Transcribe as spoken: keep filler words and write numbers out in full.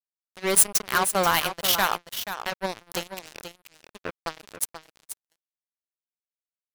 There isn't an alpha light in the shop. I won't endanger you.